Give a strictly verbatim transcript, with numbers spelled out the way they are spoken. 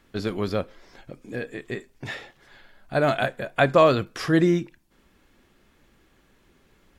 Because it was a, it, it, I don't, I, I thought it was a pretty